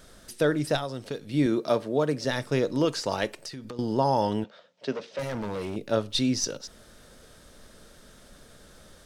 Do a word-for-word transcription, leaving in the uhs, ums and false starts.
thirty thousand foot view of what exactly it looks like to belong to the family of Jesus.